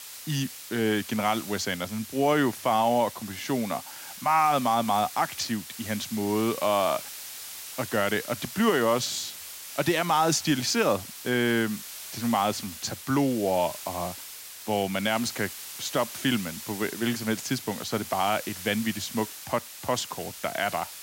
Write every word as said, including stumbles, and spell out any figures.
i øh, generelt Wes Anderson. Han bruger jo farver og kompositioner meget, meget, meget aktivt i hans måde at, at gøre det. Og det bliver jo også... Og det er meget stiliseret. Øh, det er sådan meget som tabloer, og hvor man nærmest kan stoppe filmen på hvilket som helst tidspunkt, og så er det bare et vanvittigt smukt pot- postkort, der er der